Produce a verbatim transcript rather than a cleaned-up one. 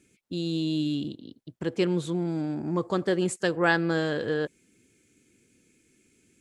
e, e para termos um- uma conta de Instagram eh,